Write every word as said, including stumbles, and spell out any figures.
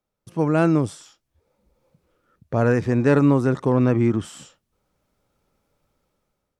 poblanos para defendernos del coronavirus.